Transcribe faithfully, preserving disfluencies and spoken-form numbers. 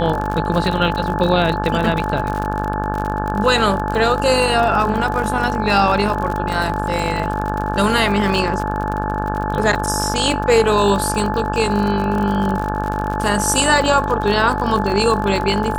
es como haciendo un alcance un poco al tema de la amistad. Bueno, creo que a una persona sí le he dado varias oportunidades de, de una de mis amigas. O sea, sí, pero siento que... O sea, sí daría oportunidades, como te digo, pero es bien difícil